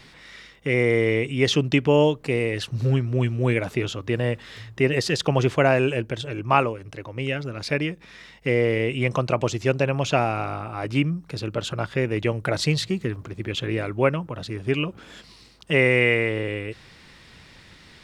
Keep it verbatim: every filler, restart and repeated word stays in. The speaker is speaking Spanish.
Eh, y es un tipo que es muy, muy, muy gracioso. Tiene, tiene, es, es como si fuera el, el, el malo, entre comillas, de la serie. Eh, y en contraposición tenemos a, a Jim, que es el personaje de John Krasinski, que en principio sería el bueno, por así decirlo. Eh,